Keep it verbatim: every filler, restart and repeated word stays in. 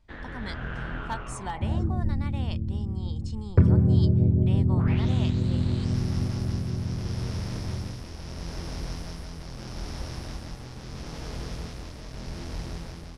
トコム、ファックスはゼロごーななゼロ ゼロにいちによんに ゼロごーななゼロ ゼロに